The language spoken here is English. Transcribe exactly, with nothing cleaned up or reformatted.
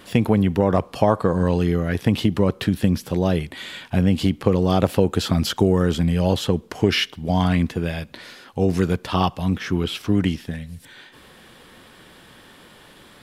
I think when you brought up Parker earlier, I think he brought two things to light. I think he put a lot of focus on scores, and he also pushed wine to that over-the-top, unctuous, fruity thing.